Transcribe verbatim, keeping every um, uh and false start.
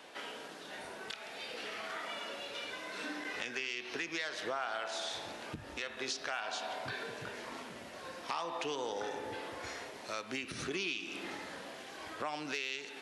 In the previous verse, we have discussed how to uh, be free from the